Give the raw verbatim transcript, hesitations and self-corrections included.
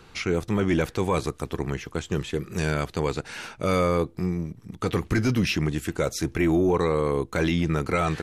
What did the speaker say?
Автомобиль АвтоВАЗа, к которому мы еще коснемся, АвтоВАЗа, который к предыдущей модификации Приора, Калина, Грант,